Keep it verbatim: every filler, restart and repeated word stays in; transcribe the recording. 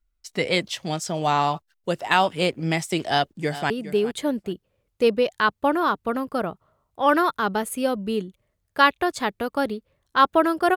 the itch once in a while without it messing up your financial. ଦେଉଛନ୍ତି ତେବେ ଆପଣ ଆପଣଙ୍କର ଅଣ ଆବାସୀୟ ବିଲ୍ କାଟ ଛାଟ କରି ଆପଣଙ୍କର